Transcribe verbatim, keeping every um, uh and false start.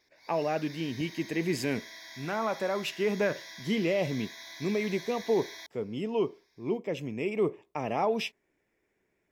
ao lado de Henrique Trevisan. Na lateral esquerda, Guilherme. No meio de campo, Camilo, Lucas Mineiro, Arauz